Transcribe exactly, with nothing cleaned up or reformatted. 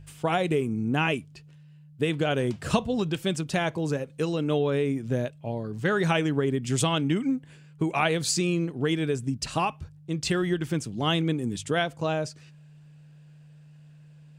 Friday night. They've got a couple of defensive tackles at Illinois that are very highly rated. Jerzon Newton, who I have seen rated as the top interior defensive lineman in this draft class.